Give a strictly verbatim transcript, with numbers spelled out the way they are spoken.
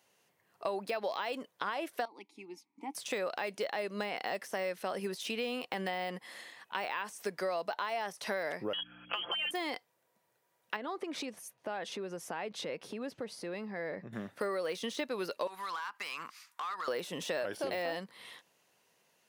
Oh yeah, well I I felt like he was. That's true. I did. I my ex. I felt he was cheating, and then I asked the girl, but I asked her. Right. He wasn't. I don't think she thought she was a side chick. He was pursuing her mm-hmm. for a relationship. It was overlapping our relationship, and